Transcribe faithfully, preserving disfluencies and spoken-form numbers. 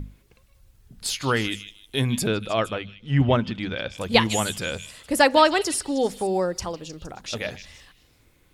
straight into art, like you wanted to do this, like yes. you wanted to. Because I well, I went to school for television production. Okay.